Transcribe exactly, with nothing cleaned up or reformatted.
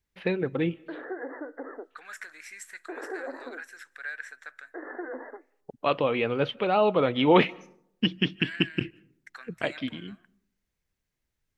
Hacerle por ahí. ¿Cómo es que lo hiciste? ¿Cómo es que lograste superar esa etapa? Ah, todavía no lo he superado, pero aquí voy. Mm, con tiempo, ¿no? Aquí.